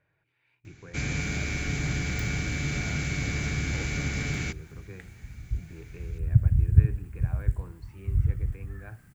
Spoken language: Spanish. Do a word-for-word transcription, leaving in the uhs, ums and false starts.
Y pues yo creo que eh, a partir del grado de conciencia que tengas